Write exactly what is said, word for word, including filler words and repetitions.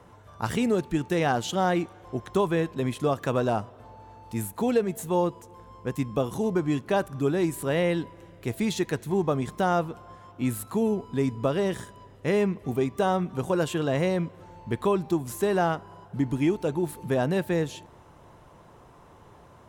הכינו את פרטי האשראי וכתובת למשלוח קבלה. תזכו למצוות ותתברכו בברכת גדולי ישראל, כפי שכתבו במכתב, יזכו להתברך הם וביתם וכל אשר להם, בכל טוב סלע, בבריאות הגוף והנפש,